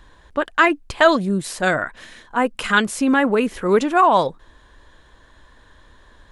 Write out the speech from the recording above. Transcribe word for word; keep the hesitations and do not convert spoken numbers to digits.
But I tell you, sir, I can't see my way through it at all.